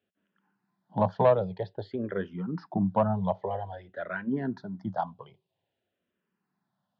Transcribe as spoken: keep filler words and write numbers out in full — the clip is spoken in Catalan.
La flora d'aquestes cinc regions componen la flora mediterrània en sentit ampli.